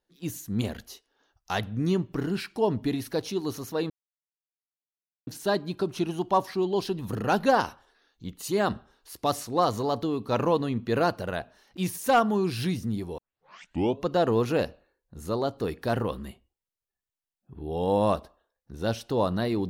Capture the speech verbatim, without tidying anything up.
и смерть. Одним прыжком перескочила со своим всадником через упавшую лошадь врага и тем спасла золотую корону императора и самую жизнь его. Что подороже золотой короны? Вот за что она и удалась.